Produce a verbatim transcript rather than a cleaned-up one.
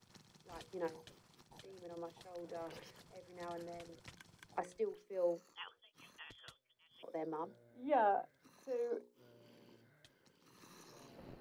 like, you know, steaming on my shoulder every now and then. I still feel their mum. Yeah, so